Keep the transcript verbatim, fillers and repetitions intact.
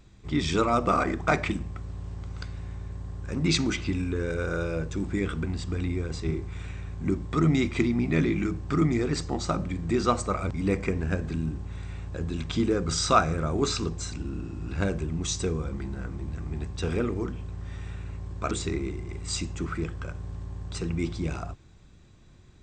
كي الجرادة يبقى كلب. عنديش مشكل توفيق بالنسبة لي سي لو بروميي كريمينال اي لو بروميي ريسبونسابل دو ديزاستر. إلا كان هاد ال... هاد الكلاب الصاعرة وصلت لهذا المستوى من من من التغلغل، سي سي توفيق سلبيكية.